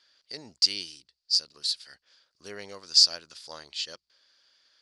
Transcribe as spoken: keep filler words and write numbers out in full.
"Indeed," said Lucifer, leering over the side of the flying ship.